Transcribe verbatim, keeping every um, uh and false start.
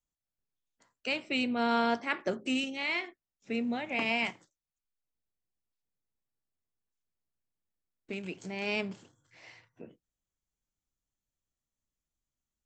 Cái phim uh, Thám Tử Kiên á, phim mới ra, phim Việt Nam.